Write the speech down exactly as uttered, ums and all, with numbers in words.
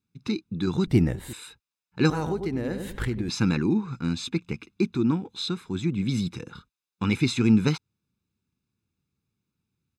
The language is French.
de Roténeuf. Alors à Roténeuf, près de Saint-Malo, un spectacle étonnant s'offre aux yeux du visiteur. En effet, sur une vaste